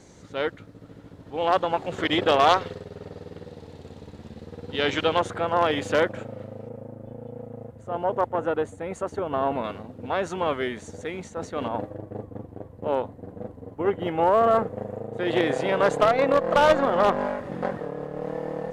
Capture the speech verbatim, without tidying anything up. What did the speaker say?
certo? Vão lá dar uma conferida lá e ajuda nosso canal aí, certo? Essa moto, rapaziada, é sensacional, mano. Mais uma vez, sensacional. Ó, Burguimona, CGzinha, nós tá indo atrás, mano, ó.